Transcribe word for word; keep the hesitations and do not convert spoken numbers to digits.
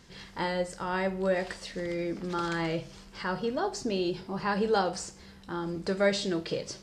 as I work through my How He Loves Me or How He Loves um, devotional kit.